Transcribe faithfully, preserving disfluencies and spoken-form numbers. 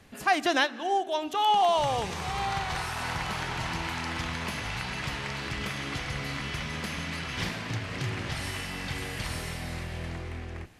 蔡振南、卢广仲。